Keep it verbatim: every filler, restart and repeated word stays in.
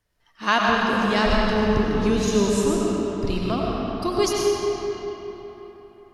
Abu Yusuf primo conquistò